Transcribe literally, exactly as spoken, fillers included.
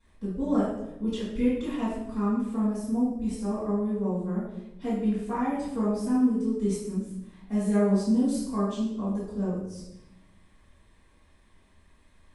The bullet, which appeared to have come from a small pistol or revolver, had been fired from some little distance, as there was no scorching of the clothes.